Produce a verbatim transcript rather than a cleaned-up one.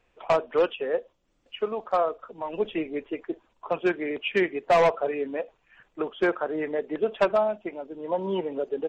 하 조체 출루카 망부치기 티 컨서기 취기 따와 가리메 룩스 가리메 디조 차다 징아도 니만 니는 거데